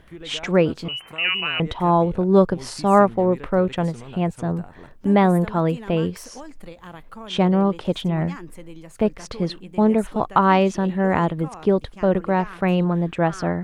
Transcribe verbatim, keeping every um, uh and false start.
straight and tall, with a look of sorrowful reproach on his handsome, melancholy face. General Kitchener fixed his wonderful eyes on her out of his gilt photograph frame on the dresser.